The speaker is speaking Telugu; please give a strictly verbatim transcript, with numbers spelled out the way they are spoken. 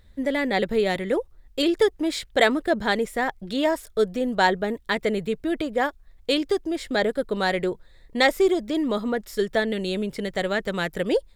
వందల నలభై ఆరులో, ఇల్తుత్మిష్ ప్రముఖ బానిస గియాస్ ఉద్ దిన్ బాల్బన్ అతని డిప్యూటీగా ఇల్తుత్మిష్ మరొక కుమారుడు నసీరుద్దీన్ ముహమ్మద్ సుల్తాన్ను నియమించిన తరువాత మాత్రమే,